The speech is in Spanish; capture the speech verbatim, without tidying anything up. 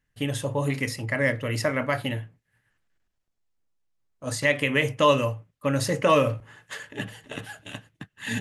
Aquí no sos vos el que se encarga de actualizar la página. O sea que ves todo, conoces todo.